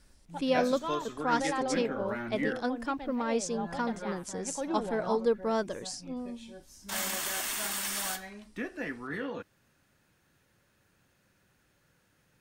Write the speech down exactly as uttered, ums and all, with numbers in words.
Thea looked across the table at the uncompromising countenances of her older brothers. Mm. Did they really?